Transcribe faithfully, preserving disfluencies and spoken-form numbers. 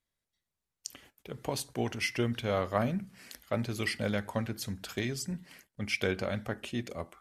Der Postbote stürmte herein, rannte so schnell er konnte zum Tresen und stellte ein Paket ab.